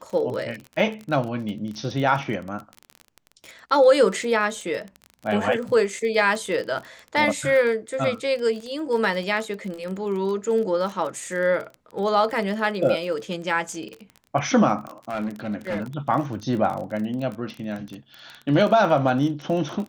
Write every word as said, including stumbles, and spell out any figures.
口味。哎，那我问你，你吃吃鸭血吗？啊，我有吃鸭血，哎，我还不是会吃鸭血的，但我是就是嗯这个英国买的鸭血肯定不如中国的好吃，我老感觉它里面有添加剂。啊，是吗？啊，那可能可是，能是防腐剂吧，我感觉应该不是添加剂。你没有办法嘛，你从从